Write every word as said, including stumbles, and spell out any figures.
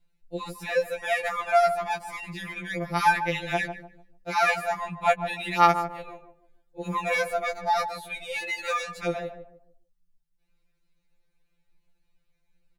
उससे समय हमरा समझ जीवन व्यवहार केलक ताहि से हम बड्ड निराश भेलहुँ। ओ हमरा सबक बात सुनिए नहि रहल छलै।